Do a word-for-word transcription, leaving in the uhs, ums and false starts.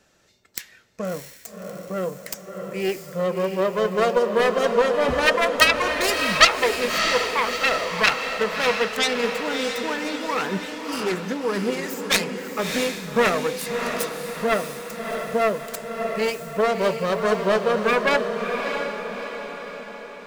Bro, bro, big bubba, bubba, bubba, bubba, bubba, bubba, bubba, big bubba is still part of the Forever Training twenty twenty-one. He is doing his thing. A big bubba, bubba, bubba, big bubba, bubba, bubba, bubba.